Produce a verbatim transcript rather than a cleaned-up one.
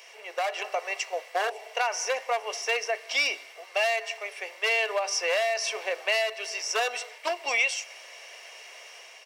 unidade juntamente com o povo, trazer para vocês aqui o médico, o enfermeiro, o A C S, o remédio, os exames, tudo isso